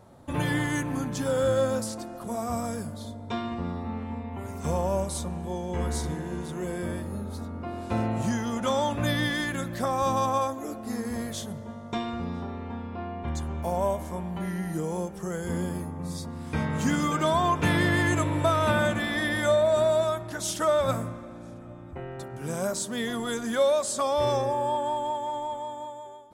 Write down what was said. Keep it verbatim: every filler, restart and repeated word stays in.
Lead majestic choirs with awesome voices raised. You don't need a congregation to offer me your praise. You don't need a mighty orchestra to bless me with your song.